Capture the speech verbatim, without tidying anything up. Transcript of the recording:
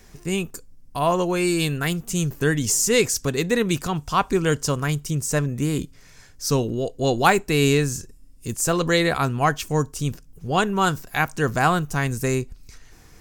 I think all the way in nineteen thirty-six, but it didn't become popular till nineteen seventy-eight. So what White Day is, it's celebrated on March fourteenth, one month after Valentine's Day.